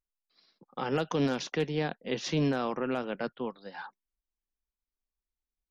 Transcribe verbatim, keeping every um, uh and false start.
Halako naskeria ezin da horrela geratu ordea.